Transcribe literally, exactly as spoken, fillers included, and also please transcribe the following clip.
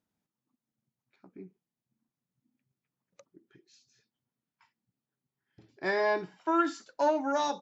Copy. Paste. And first overall